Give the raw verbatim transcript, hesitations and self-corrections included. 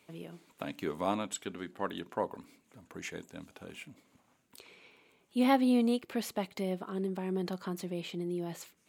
you. Thank you, Ivana. It's good to be part of your program. I appreciate the invitation. You have a unique perspective on environmental conservation in the U S